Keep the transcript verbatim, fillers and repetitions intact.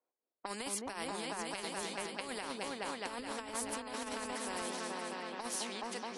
En Espagne, Espagne, Espagne, Espagne, Espagne, Espagne, Espagne, Espagne, Espagne, Ensuite,